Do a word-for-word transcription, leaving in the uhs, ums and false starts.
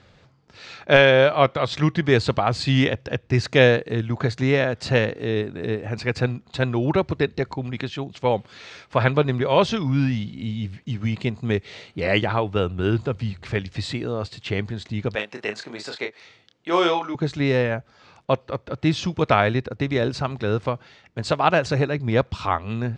Uh, og, og slutligt vil jeg så bare sige, at, at det skal uh, Lukas Lea tage, uh, han skal tage, tage noter på den der kommunikationsform, for han var nemlig også ude i, i, i weekenden med, ja, jeg har jo været med, når vi kvalificerede os til Champions League og vandt det danske mesterskab. Jo, jo, Lukas Lea, og, og, og det er super dejligt, og det er vi alle sammen glade for, men så var der altså heller ikke mere prangende